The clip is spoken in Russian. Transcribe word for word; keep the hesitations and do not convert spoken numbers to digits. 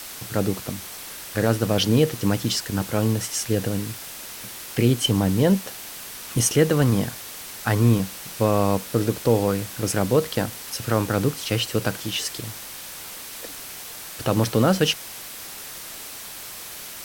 продуктам. Гораздо важнее это тематическая направленность исследований. Третий момент. Исследования, они в продуктовой разработке, в цифровом продукте чаще всего тактические. Потому что у нас очень